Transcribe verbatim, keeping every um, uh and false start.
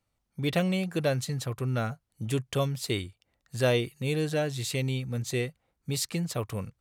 बिथांनि गोदानसिन सावथुनआ युद्धम सेई, जाय नैरोजा जिसे नि मोनसे मिस्किन सावथुन।